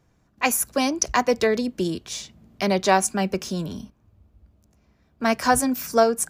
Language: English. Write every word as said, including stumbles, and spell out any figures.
I squint at the dirty beach and adjust my bikini. My cousin floats